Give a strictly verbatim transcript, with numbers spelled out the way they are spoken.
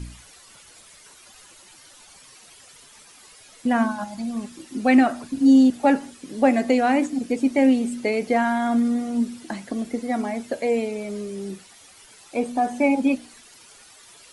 Claro. Bueno, y cuál, bueno, te iba a decir que si te viste ya, mm, ay, ¿cómo es que se llama esto? Em, esta serie.